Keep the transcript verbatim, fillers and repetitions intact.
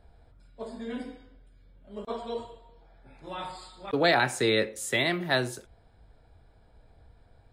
What's he doing? The way I see it, Sam has